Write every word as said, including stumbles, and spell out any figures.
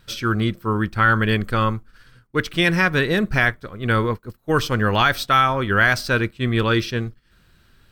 your need for retirement income, which can have an impact, you know, of, of course, on your lifestyle, your asset accumulation.